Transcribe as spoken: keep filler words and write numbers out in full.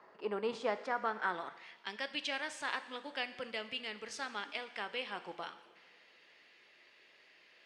Indonesia Cabang Alor angkat bicara saat melakukan pendampingan bersama L K B H Kupang.